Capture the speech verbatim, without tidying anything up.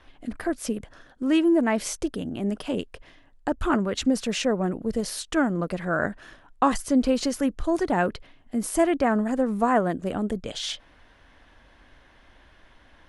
and curtsied, leaving the knife sticking in the cake, upon which Mister Sherwin, with a stern look at her, ostentatiously pulled it out and set it down rather violently on the dish.